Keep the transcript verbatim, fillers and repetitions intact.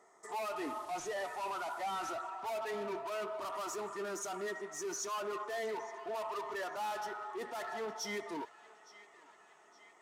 podem fazer a reforma da casa, podem ir no banco para fazer um financiamento e dizer assim, olha, eu tenho uma propriedade e está aqui o título.